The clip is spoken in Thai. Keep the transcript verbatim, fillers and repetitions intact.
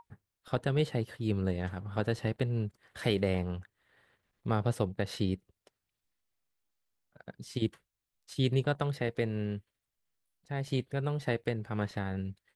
เขาจะไม่ใช้ครีมเลยอะครับเขาจะใช้เป็นไข่แดงมาผสมกับชีสชีสชีสนี่ก็ต้องใช้เป็นใช่ชีสก็ต้องใช้เป็นพาร์มาจาน